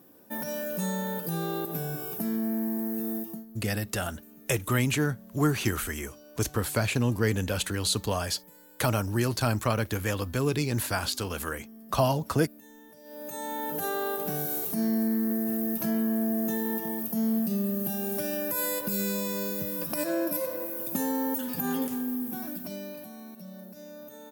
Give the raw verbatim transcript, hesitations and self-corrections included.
Get it done. At Grainger, we're here for you with professional-grade industrial supplies. Count on real-time product availability and fast delivery. Call, click.